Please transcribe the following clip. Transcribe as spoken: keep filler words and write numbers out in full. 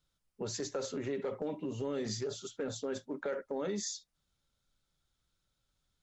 você está sujeito a contusões e a suspensões por cartões,